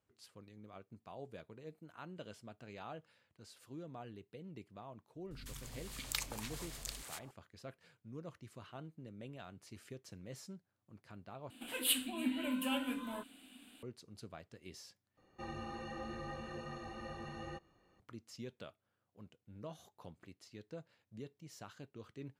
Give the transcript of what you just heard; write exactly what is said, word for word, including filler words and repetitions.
von irgendeinem alten Bauwerk oder irgendein anderes Material, das früher mal lebendig war und Kohlenstoff enthält, dann muss ich, vereinfacht gesagt, nur noch die vorhandene Menge an C vierzehn messen und kann daraus Holz und so weiter ist. Komplizierter und noch komplizierter wird die Sache durch den